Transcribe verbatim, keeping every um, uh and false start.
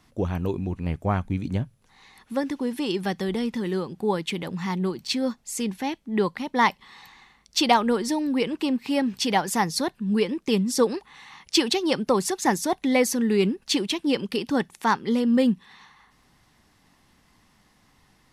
của Hà Nội một ngày qua quý vị nhé. Vâng thưa quý vị, và tới đây thời lượng của Chuyển động Hà Nội trưa xin phép được khép lại. Chỉ đạo nội dung Nguyễn Kim Khiêm, chỉ đạo sản xuất Nguyễn Tiến Dũng, chịu trách nhiệm tổ chức sản xuất Lê Xuân Luyến, chịu trách nhiệm kỹ thuật Phạm Lê Minh.